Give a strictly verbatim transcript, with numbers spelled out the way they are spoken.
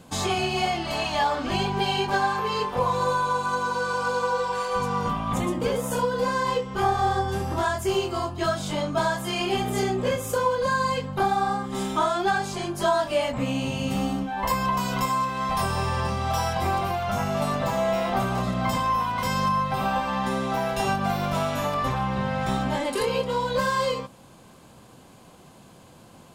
是夜里要离你把迷光 真的手来吧把这个表现把这真的手来吧好了先抓给比 Hãy subscribe cho kênh Ghiền Mì Gõ để không bỏ lỡ